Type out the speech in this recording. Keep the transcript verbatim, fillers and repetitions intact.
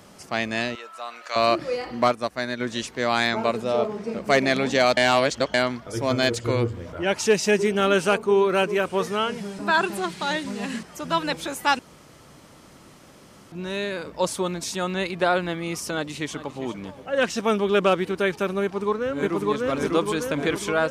Fajne jedzonko, bardzo fajne ludzie śpiewają, bardzo fajne ludzie odjechałeś do słoneczku. Jak się siedzi na leżaku Radia Poznań? Bardzo fajnie, cudowne przystanek. Osłoneczniony, idealne miejsce na dzisiejsze popołudnie. A jak się pan w ogóle bawi tutaj w Tarnowie Podgórnym? Również Podgórnym? Bardzo dobrze, jestem pierwszy raz.